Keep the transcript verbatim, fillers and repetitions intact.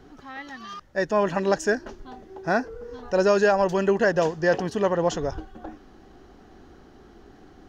এই তোমার ঠান্ডা লাগছে হ্যাঁ তাহলে যাও যে আমার বোনটা উঠাই দাও দেয়া তুমি চুলার পরে বসো গা